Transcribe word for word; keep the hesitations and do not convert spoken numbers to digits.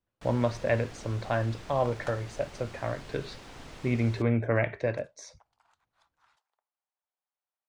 One must edit sometimes arbitrary sets of characters, leading to incorrect edits.